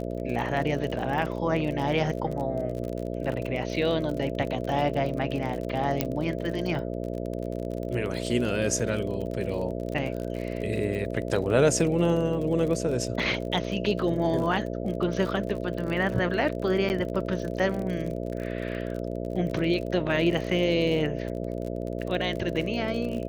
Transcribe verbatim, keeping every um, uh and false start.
las áreas de trabajo hay una área como de recreación donde hay tacataca, hay máquinas arcade, muy entretenido. Me imagino, debe ser algo, pero sí. eh, espectacular hacer alguna, alguna cosa de eso. Así que como un consejo antes para terminar de hablar, podríais después presentar un, un proyecto para ir a hacer horas entretenidas y